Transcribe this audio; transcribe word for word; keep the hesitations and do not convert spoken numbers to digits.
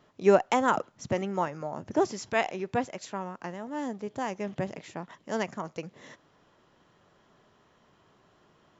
you will end up spending more and more because you spread you press extra mah I never mind later I go and press extra you know that kind of thing